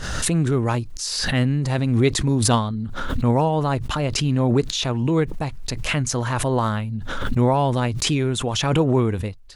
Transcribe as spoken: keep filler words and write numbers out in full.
finger writes, and having writ moves on, nor all thy piety nor wit shall lure it back to cancel half a line, nor all thy tears wash out a word of it.